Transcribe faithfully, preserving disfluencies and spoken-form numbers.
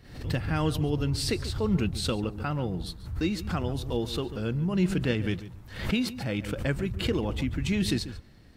to house more than six hundred solar panels. These panels also earn money for David. He's paid for every kilowatt he produces,